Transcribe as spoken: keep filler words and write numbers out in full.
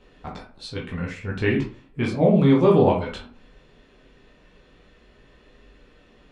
said Commissioner Tate, is only a little of it.